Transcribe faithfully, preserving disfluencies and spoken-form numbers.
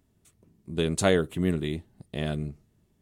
the entire community and